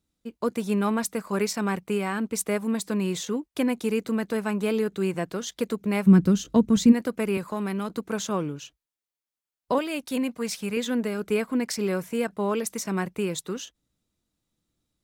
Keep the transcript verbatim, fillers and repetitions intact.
ότι γινόμαστε χωρίς αμαρτία αν πιστεύουμε στον Ιησού και να κηρύττουμε το Ευαγγέλιο του ύδατος και του Πνεύματος όπως είναι το περιεχόμενό του προς όλους. Όλοι εκείνοι που ισχυρίζονται ότι έχουν εξηλαιωθεί από όλες τις αμαρτίες τους,